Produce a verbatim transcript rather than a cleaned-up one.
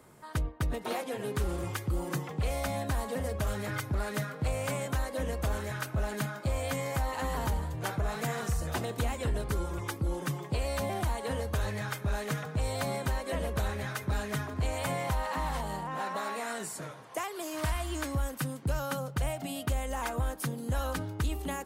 Me piace lo duro, duro, eh, ma yo le plaña, plaña, eh, ma yo le plaña, plaña, eh, ah, ah, la plañanza. Me piace lo duro, duro, eh, ah, yo le plaña, plaña, eh, ma yo le plaña, plaña, eh, ah, ah, la plañanza. Tell me where you want to go, baby girl, I want to know. If not